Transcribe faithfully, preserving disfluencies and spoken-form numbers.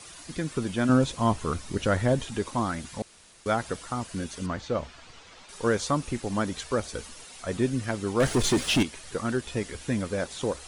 Thank him for the generous offer, which I had to decline owing to lack of confidence in myself. Or as some people might express it, I didn't have the requisite cheek to undertake a thing of that sort.